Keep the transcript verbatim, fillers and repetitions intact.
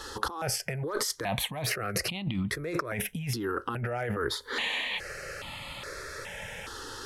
costs and what steps restaurants can do to make life easier on drivers.